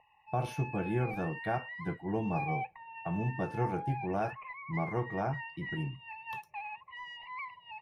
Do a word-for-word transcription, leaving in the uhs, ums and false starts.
Part superior del cap de color marró, amb un patró reticular marró clar i prim.